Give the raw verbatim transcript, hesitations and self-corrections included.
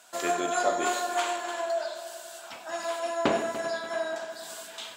ter dor de cabeça.